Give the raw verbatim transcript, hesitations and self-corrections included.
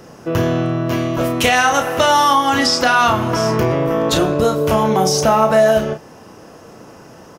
of California stars, jumping from my star bed.